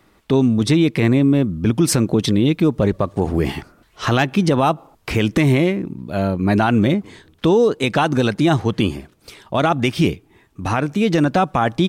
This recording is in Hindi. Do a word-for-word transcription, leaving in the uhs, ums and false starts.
तो मुझे ये कहने में बिल्कुल संकोच नहीं है कि वो परिपक्व हुए हैं। हालांकि जब आप खेलते हैं मैदान में तो एक आध गलतियां होती हैं। और आप देखिए, भारतीय जनता पार्टी